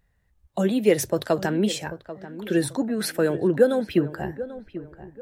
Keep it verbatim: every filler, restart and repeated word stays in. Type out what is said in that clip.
Oliwier spotkał tam misia, który zgubił swoją ulubioną piłkę.